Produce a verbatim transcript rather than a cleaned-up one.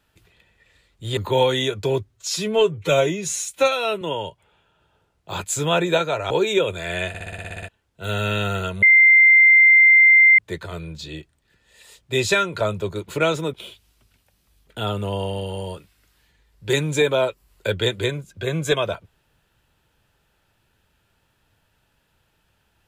いや、こういう、どっちも大スターの集まりだから、多いよね。うーん。って感じ。デシャン監督、フランスの、あのー、ベンゼマ、え、ベン、ベン、ベンゼマだ。